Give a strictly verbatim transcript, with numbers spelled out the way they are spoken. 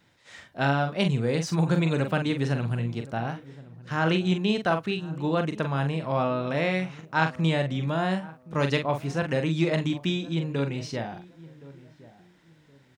Um, anyway, semoga minggu depan dia bisa nemenin kita. Kali ini tapi gue ditemani oleh Agnia Dima, Project Officer dari U N D P Indonesia.